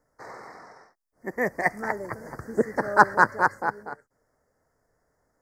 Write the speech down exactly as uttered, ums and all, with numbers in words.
Vale, sí, sí, todo,